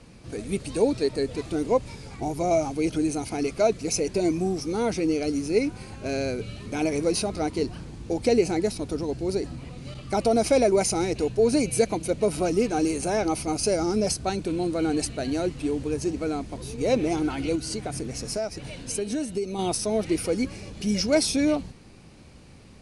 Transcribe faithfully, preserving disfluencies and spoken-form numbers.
Lui puis d'autres, tout un groupe, on va envoyer tous les enfants à l'école. Puis là, ça a été un mouvement généralisé euh, dans la Révolution tranquille, auquel les Anglais sont toujours opposés. Quand on a fait la loi cent un, ils étaient opposés. Ils disaient qu'on ne pouvait pas voler dans les airs en français. En Espagne, tout le monde vole en espagnol, puis au Brésil, ils volent en portugais, mais en anglais aussi, quand c'est nécessaire. C'était juste des mensonges, des folies. Puis ils jouaient sur